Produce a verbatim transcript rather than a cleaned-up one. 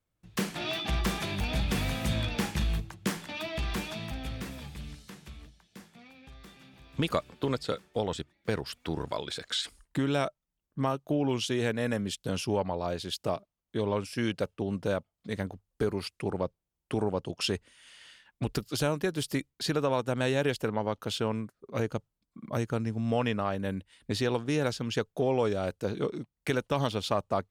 Mika, tunnet sä olosi perusturvalliseksi? Kyllä mä kuulun siihen enemmistöön suomalaisista, jolla on syytä tuntea ikään kuin perusturvat turvatuksi. Mutta se on tietysti sillä tavalla tämä meidän järjestelmä, vaikka se on aika, aika niin kuin moninainen, niin siellä on vielä semmoisia koloja, että kelle tahansa saattaa